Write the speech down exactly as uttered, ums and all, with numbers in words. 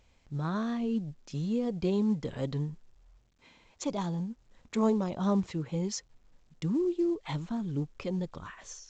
"My dear Dame Durden," said Allan, drawing my arm through his, "do you ever look in the glass?